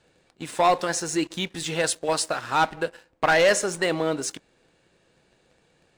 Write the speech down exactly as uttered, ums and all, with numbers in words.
E faltam essas equipes de resposta rápida para essas demandas que